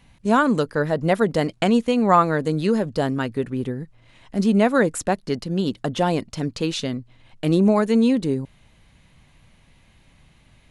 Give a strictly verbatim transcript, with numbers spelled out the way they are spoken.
The onlooker had never done anything wronger than you have done, my good reader, and he never expected to meet a giant temptation any more than you do.